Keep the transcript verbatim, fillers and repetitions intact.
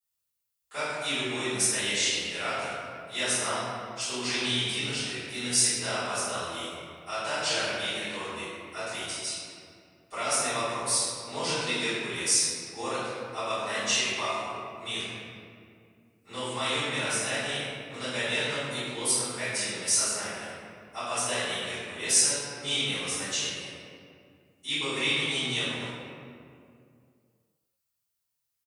Как и любой настоящий император, я знал, что уже не единожды и навсегда опоздал ей, а также Армене Торби, ответить. Праздный вопрос: может ли Геркулес, город, обогнать черепаху, мир? Но в моем мироздании, многомерном и плоском континууме сознания, опоздание Геркулеса не имело значения. Ибо времени не было.